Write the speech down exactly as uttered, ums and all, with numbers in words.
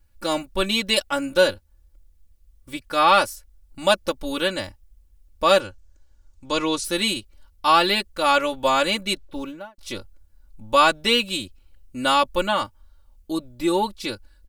company दे अंदर विकास म्हत्तवपूर्ण ऐ, पर बरोसरी आह्‌ले कारोबारें दी तुलना च बाद्धे गी नापना उद्योग च